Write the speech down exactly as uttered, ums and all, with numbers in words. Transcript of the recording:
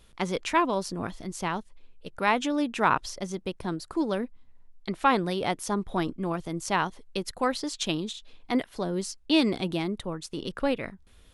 As it travels north and south, it gradually drops as it becomes cooler, and finally, at some point north and south, its course is changed and it flows in again towards the equator.